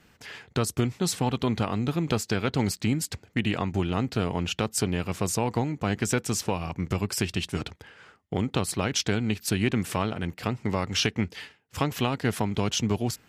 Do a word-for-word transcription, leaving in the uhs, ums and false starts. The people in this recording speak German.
Das Bündnis fordert unter anderem, dass der Rettungsdienst wie die ambulante und stationäre Versorgung bei Gesetzesvorhaben berücksichtigt wird. Und dass Leitstellen nicht zu jedem Fall einen Krankenwagen schicken. Frank Flake vom Deutschen Büros